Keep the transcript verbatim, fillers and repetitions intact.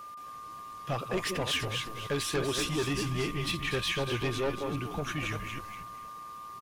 Par extension, elle sert aussi à désigner une situation de désordre ou de confusion.